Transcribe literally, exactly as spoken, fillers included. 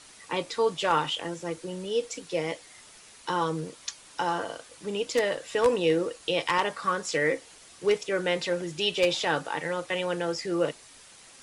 I told Josh, I was like, we need to get, um, uh, we need to film you at a concert with your mentor, who's D J Shub. I don't know if anyone knows who